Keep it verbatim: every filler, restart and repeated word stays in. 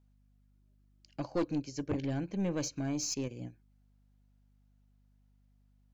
Охотники за бриллиантами, восьмая серия.